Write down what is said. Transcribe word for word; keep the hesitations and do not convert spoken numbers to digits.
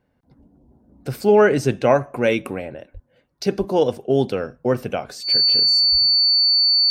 The floor is a dark grey granite, typical of older Orthodox churches.